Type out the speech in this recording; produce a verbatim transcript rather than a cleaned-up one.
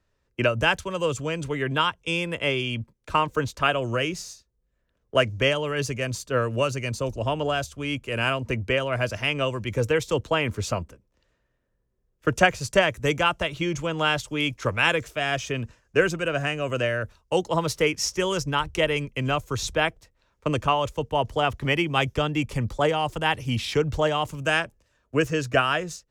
You know, that's one of those wins where you're not in a conference title race like Baylor is against or was against Oklahoma last week, and I don't think Baylor has a hangover because they're still playing for something. For Texas Tech, they got that huge win last week, dramatic fashion. There's a bit of a hangover there. Oklahoma State still is not getting enough respect from the College Football Playoff Committee. Mike Gundy can play off of that. He should play off of that with his guys.